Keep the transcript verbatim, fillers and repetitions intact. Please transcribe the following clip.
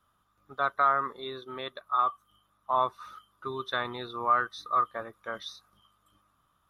The term is made up of two Chinese words or characters.